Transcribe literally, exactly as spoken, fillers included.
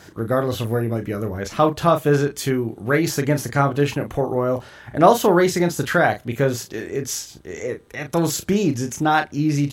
regardless of where you might be otherwise. How tough is it to race against the competition at Port Royal and also race against the track? Because it's it, at those speeds, it's not easy